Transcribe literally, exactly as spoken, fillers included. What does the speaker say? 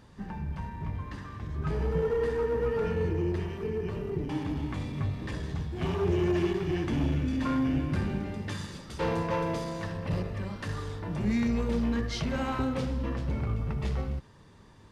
Это было начало